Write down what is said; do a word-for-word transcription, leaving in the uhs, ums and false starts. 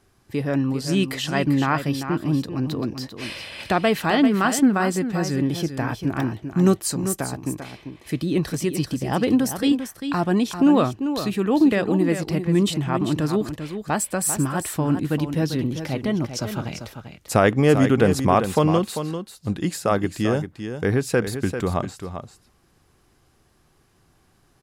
Wir hören Musik, schreiben Nachrichten und, und, und. Dabei fallen massenweise persönliche Daten an, Nutzungsdaten. Für die interessiert sich die Werbeindustrie, aber nicht nur. Psychologen der Universität München haben untersucht, was das Smartphone über die Persönlichkeit der Nutzer verrät. Zeig mir, wie du dein Smartphone nutzt, und ich sage dir, welches Selbstbild du hast.